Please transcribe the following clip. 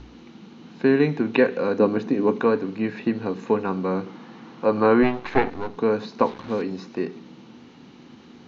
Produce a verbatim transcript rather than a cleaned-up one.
failing to get a domestic worker to give him her phone number a marine trade worker stalked her instead